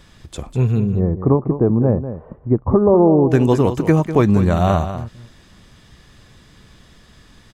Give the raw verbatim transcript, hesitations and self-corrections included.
그렇죠. 예, 그렇기 때문에 이게 컬러로 된 것을 어떻게 확보했느냐.